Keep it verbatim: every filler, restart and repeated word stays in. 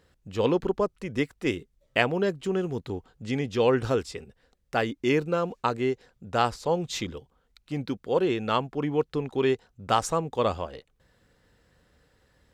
জলপ্রপাতটি দেখতে এমন একজনের মতো, যিনি জল ঢালছেন। তাই এর নাম আগে ‘দা সং’ ছিল, কিন্তু পরে নাম পরিবর্তন করে ‘দাসাম’ করা হয়।